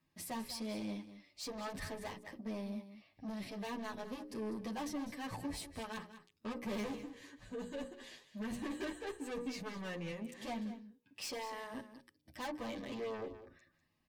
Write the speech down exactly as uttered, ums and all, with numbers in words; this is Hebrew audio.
נוסף ש... שמאוד חזק ברכיבה המערבית, הוא דבר שנקרא חוש פרה. אוקיי. זה נשמע מעניין. כן. כשהקאופויים היו